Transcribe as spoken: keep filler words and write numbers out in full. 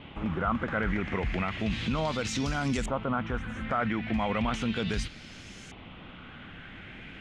gram pe care vi-l propun acum. Noua versiune a înghețat în acest stadiu, cum au rămas încă des